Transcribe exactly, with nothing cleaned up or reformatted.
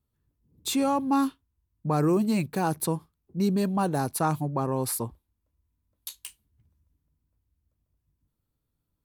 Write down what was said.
Chioma gbara onye nke atọ n'ime mmadụ atọ ahụ gbara ọsọ.